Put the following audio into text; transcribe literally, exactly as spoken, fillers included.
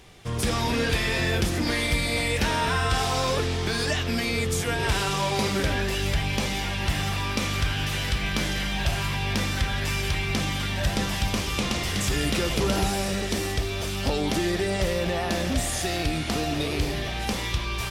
Don't lift me out, let me drown. Take a breath, hold it in and sink beneath.